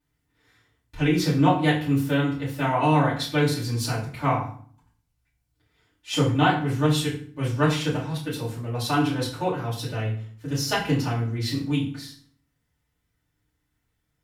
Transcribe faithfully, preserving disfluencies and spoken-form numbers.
Police have not yet confirmed if there are explosives inside the car. Suge Knight was rushed, was rushed to the hospital from a Los Angeles courthouse today for the second time in recent weeks.